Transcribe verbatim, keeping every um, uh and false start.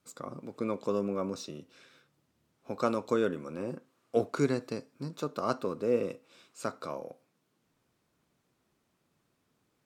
すか？僕の子供がもし他の子よりもね遅れてねちょっと後でサッカーを